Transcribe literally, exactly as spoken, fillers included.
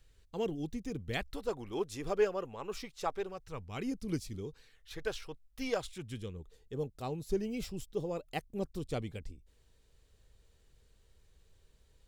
আমার অতীতের ব্যর্থতাগুলো যেভাবে আমার মানসিক চাপের মাত্রা বাড়িয়ে তুলেছিল সেটা সত্যিই আশ্চর্যজনক এবং কাউন্সেলিংই সুস্থ হওয়ার একমাত্র চাবিকাঠি।